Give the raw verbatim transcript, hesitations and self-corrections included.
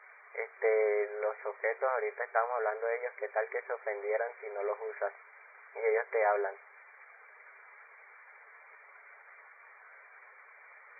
este, los objetos, ahorita estamos hablando de ellos, ¿qué tal que se ofendieran si no los usas? Y ellos te hablan.